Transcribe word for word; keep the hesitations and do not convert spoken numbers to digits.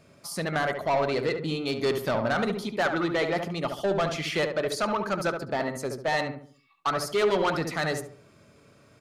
cinematic quality of it being a good film. And I'm going to keep that really vague. That can mean a whole bunch of shit. But if someone comes up to Ben and says, Ben, on a scale of one to ten, is